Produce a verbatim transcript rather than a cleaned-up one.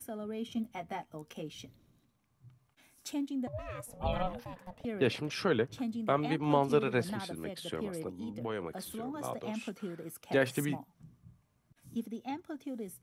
acceleration at that location. Changing the Ya şimdi şöyle, ben bir manzara resmi çizmek istiyorum aslında, boyamak istiyorum daha doğrusu. Ya işte bir